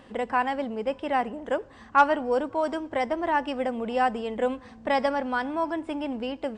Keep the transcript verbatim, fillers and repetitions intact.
என்ற கனவில் மிதக்கிறார் என்றும் அவர் ஒருபோதும் பிரதமராகிவிட முடியாது என்றும் பிரதமர் மன்மோகன் சிங்கின் வீட்டு